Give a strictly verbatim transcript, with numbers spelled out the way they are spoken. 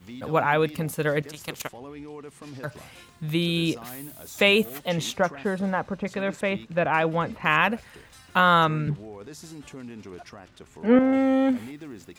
what I would consider a deconstruction. The faith and structures in that particular faith that I once had, um, mm,